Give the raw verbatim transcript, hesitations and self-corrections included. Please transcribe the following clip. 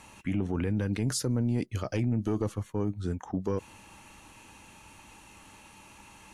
Spiele, wo Länder in Gangstermanier ihre eigenen Bürger verfolgen, sind Kuba